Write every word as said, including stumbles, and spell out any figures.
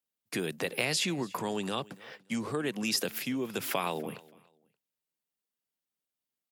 Good, that as you were growing up, you heard at least a few of the following.